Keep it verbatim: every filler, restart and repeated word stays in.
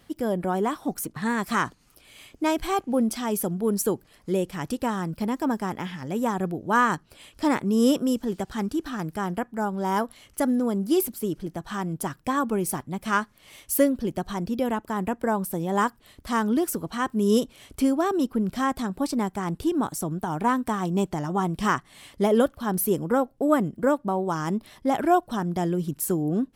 ที่เกินร้อยละหกสิบห้าค่ะนายแพทย์บุญชัยสมบูรณ์สุขเลขาธิการคณะกรรมการอาหารและยาระบุว่าขณะนี้มีผลิตภัณฑ์ที่ผ่านการรับรองแล้วจำนวนยี่สิบสี่ผลิตภัณฑ์จากเก้าบริษัทนะคะซึ่งผลิตภัณฑ์ที่ได้รับการรับรองสัญลักษณ์ทางเลือกสุขภาพนี้ถือว่ามีคุณค่าทางโภชนาการที่เหมาะสมต่อร่างกายในแต่ละวันค่ะและลดความเสี่ยงโรคอ้วนโรคเบาหวานและโรคความดันโลหิตสูง